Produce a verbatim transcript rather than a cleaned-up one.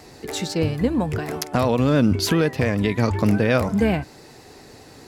주제는 뭔가요? 아, 오늘은 순례 태양 얘기할 건데요. 네.